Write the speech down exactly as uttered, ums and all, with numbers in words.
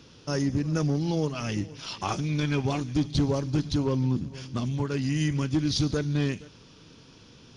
പിന്നെ മുന്നൂറായി. അങ്ങനെ വർദ്ധിച്ചു വർദ്ധിച്ചു വന്ന് നമ്മുടെ ഈ മജ്‌ലിസ് തന്നെ